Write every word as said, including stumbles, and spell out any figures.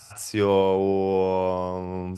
o